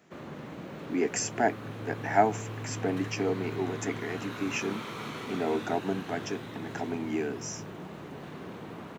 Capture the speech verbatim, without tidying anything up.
We expect that health expenditure may overtake education in our government budget in the coming years